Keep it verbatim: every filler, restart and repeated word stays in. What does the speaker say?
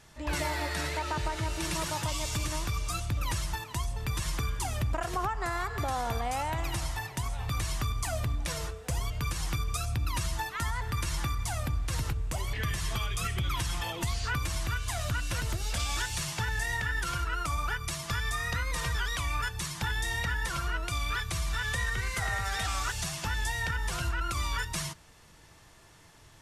Dinda Nagita, papanya Pino, papanya Pino. Permohonan boleh.